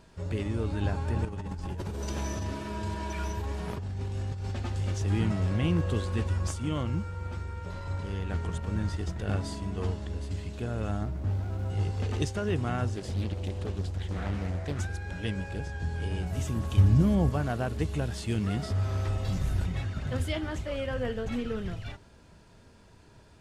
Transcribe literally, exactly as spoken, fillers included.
Pedidos de la teleaudiencia. Eh, se viven momentos de tensión. Eh, la correspondencia está siendo clasificada. Eh, está de más decir que todo está generando intensas polémicas. Eh, dicen que no van a dar declaraciones. Los cien más pedidos del dos mil uno.